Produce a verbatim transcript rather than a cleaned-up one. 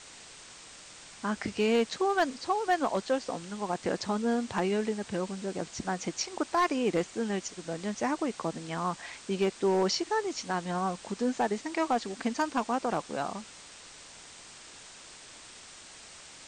아, 그게 처음엔, 처음에는 어쩔 수 없는 것 같아요. 저는 바이올린을 배워본 적이 없지만 제 친구 딸이 레슨을 지금 몇 년째 하고 있거든요. 이게 또 시간이 지나면 굳은 살이 생겨가지고 괜찮다고 하더라고요.